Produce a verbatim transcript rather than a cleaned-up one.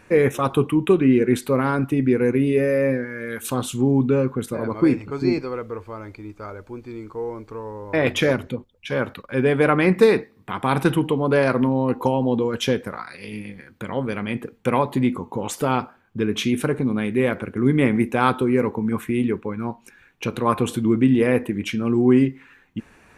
è fatto tutto di ristoranti, birrerie, eh, fast food, questa Eh, roba ma qui. vedi, Per così cui- dovrebbero fare anche in Italia, punti di Eh, incontro. certo, certo, ed è veramente, a parte tutto moderno, e comodo, eccetera, e- però veramente, però ti dico, costa delle cifre che non hai idea, perché lui mi ha invitato, io ero con mio figlio, poi no, ci ha trovato questi due biglietti vicino a lui,